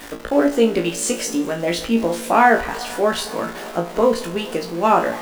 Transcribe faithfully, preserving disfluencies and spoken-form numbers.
The poor thing to be sixty when there's people far past fourscore, a boast weak as water,